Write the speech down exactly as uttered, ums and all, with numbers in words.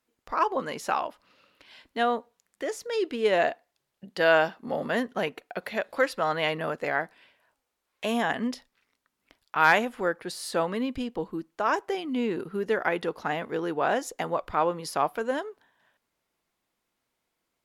problem they solve. Now, this may be a duh moment, like, okay, of course, Melanie, I know what they are. And I have worked with so many people who thought they knew who their ideal client really was and what problem you solve for them.